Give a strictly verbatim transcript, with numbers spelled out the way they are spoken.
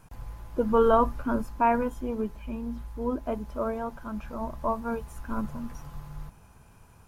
The blog Conspiracy retains full editorial control over its content.